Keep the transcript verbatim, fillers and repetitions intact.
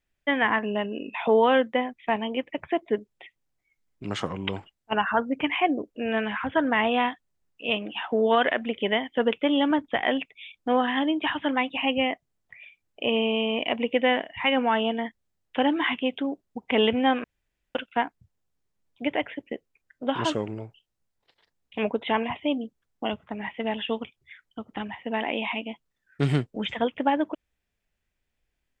على الحوار ده، فانا جيت اكسبتد. ما شاء الله. انا حظي كان حلو ان انا حصل معايا يعني حوار قبل كده، فبالتالي لما اتسألت هو هل انتي حصل معاكي حاجة إيه قبل كده، حاجة معينة، فلما حكيته واتكلمنا فجيت اكسبتد. ده ما حظ. شاء الله. وما كنتش عاملة حسابي، ولا كنت عاملة حسابي على شغل، ولا كنت عاملة حسابي على اي حاجة. واشتغلت بعد